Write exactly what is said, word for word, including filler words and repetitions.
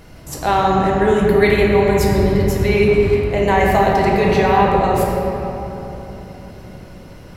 Um, and really gritty in moments where it needed to be, and I thought did a good job of